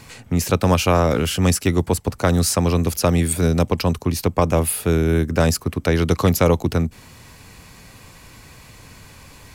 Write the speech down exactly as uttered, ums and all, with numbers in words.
ministra Tomasza Szymańskiego po spotkaniu z samorządowcami w, na początku listopada w Gdańsku tutaj, że do końca roku ten